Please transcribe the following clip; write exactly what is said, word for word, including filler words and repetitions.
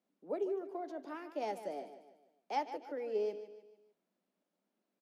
Where do you record your podcast at? At the crib.